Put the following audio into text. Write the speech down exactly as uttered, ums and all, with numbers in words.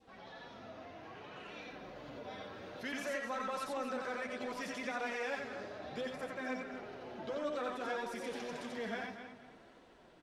फिर से एक बार बस को अंदर करने की कोशिश की जा रही है। देख सकते हैं दोनों तरफ जो है वो शीशे टूट चुके हैं।